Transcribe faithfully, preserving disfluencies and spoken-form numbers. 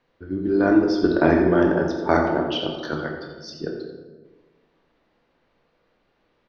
Hügellandes wird allgemein als Parklandschaft charakterisiert.